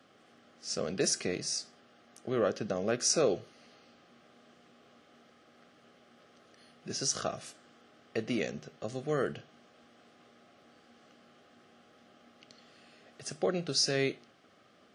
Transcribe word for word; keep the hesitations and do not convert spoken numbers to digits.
So in this case, we write it down like so. This is chaf at the end of a word. It's important to say